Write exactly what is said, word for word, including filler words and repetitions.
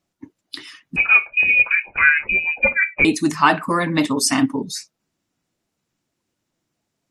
with hardcore and metal samples.